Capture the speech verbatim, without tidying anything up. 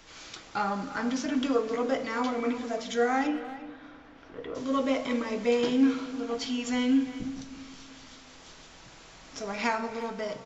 Um, I'm just going to do a little bit now when I'm waiting for that to dry. I'm going to do a little bit in my vein, a little teasing. So I have a little bit